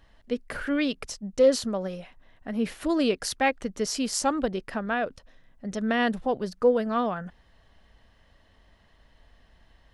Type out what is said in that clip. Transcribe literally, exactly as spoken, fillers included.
They creaked dismally, and he fully expected to see somebody come out and demand what was going on.